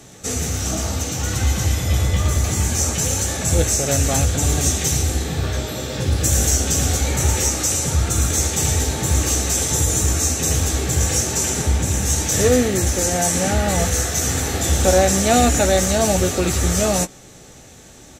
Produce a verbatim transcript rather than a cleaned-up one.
Wih, keren banget teman-teman. Wih, kerennya, kerennya, kerennya mobil polisinya.